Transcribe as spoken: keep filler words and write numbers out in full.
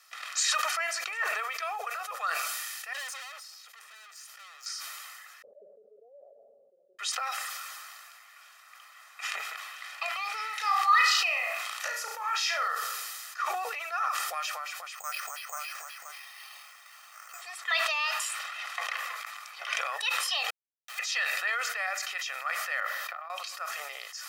Super Friends again. There we go. Another one. That has all Super Friends things. For stuff. And this is the washer. That's a washer. Cool enough. Wash, wash, wash, wash, wash, wash, wash, wash. Is this my dad's? Here we go. Kitchen. Kitchen. There's Dad's kitchen right there. Got all the stuff he needs.